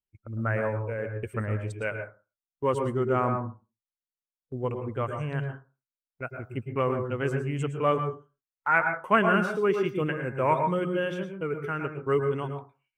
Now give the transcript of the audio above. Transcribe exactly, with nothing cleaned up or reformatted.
male, uh, different ages there. So as we go down, what have we got here? That we keep flowing. There is a user flow. Uh, quite nice the way she's done it in a dark mode version, so it's kind of broken up